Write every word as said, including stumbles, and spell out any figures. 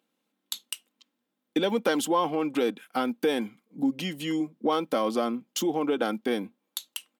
eleven times one hundred ten go give you one thousand two hundred ten.